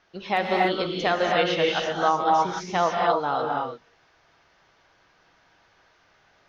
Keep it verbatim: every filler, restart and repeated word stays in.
heavily in television as long as his health allowed.